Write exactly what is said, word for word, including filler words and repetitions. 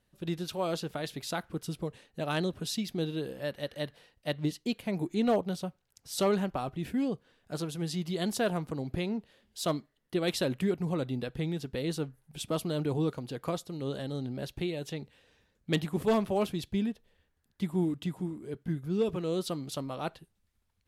Fordi det tror jeg også, jeg faktisk fik sagt på et tidspunkt. Jeg regnede præcis med det, at, at, at, at hvis ikke han kunne indordne sig, så ville han bare blive fyret. Altså hvis man siger, de ansatte ham for nogle penge, som det var ikke særlig dyrt, nu holder de endda pengene tilbage, så spørgsmålet er, om det overhovedet kommer til at koste dem noget andet end en masse P R-ting. Men de kunne få ham forholdsvis billigt. De kunne, de kunne bygge videre på noget, som, som var ret